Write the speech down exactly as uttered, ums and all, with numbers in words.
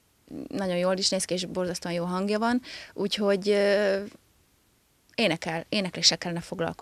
nagyon jól is néz ki, és borzasztóan jó hangja van, úgyhogy énekel, énekléssel kellene foglalkozni.